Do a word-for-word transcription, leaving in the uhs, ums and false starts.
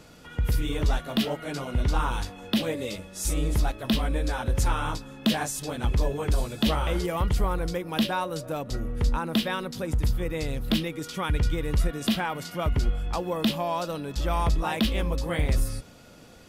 Feel like I'm walking on the line. When it seems like I'm running out of time, that's when I'm going on the grind. Hey yo, I'm trying to make my dollars double. I done found a place to fit in for niggas trying to get into this power struggle. I work hard on the job like immigrants.